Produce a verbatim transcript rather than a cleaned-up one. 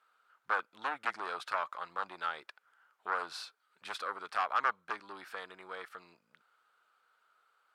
But Louis Giglio's talk on Monday night was just over the top. I'm a big Louis fan anyway from